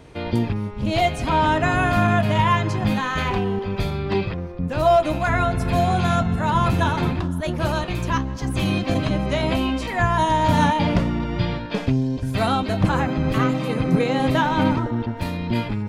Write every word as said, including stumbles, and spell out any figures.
It's harder than July, though the world's full of problems. They couldn't touch us even if they tried. From the park I hear rhythm,